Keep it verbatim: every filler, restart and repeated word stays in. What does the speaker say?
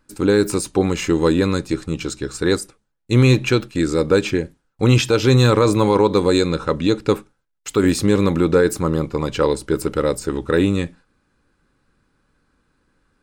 осуществляется с помощью военно-технических средств, имеет четкие задачи уничтожения разного рода военных объектов, что весь мир наблюдает с момента начала спецоперации в Украине,